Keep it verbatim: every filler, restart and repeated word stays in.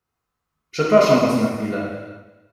Przepraszam was na chwilę.